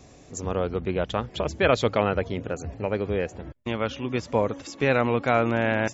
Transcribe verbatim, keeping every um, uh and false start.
zmarłego biegacza. Trzeba wspierać lokalne takie imprezy, dlatego tu jestem. Ponieważ lubię sport, wspieram lokalne